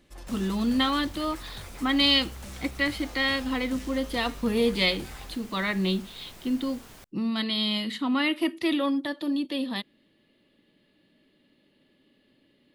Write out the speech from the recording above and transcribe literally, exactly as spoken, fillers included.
Loan নেওয়া তো মানে একটা সেটা ঘাড়ের উপরে চাপ হয়ে যায়, কিছু করার নেই। কিন্তু উম, মানে সময়ের ক্ষেত্রে লোনটা তো নিতেই হয়।